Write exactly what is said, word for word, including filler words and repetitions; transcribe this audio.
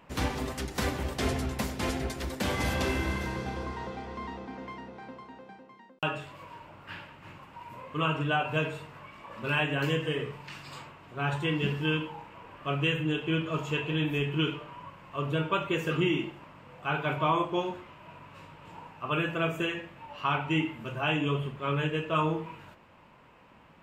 आज पुनः जिला अध्यक्ष बनाए जाने से राष्ट्रीय नेतृत्व, प्रदेश नेतृत्व और क्षेत्रीय नेतृत्व और जनपद के सभी कार्यकर्ताओं को अपने तरफ से हार्दिक बधाई एवं शुभकामनाएं देता हूं।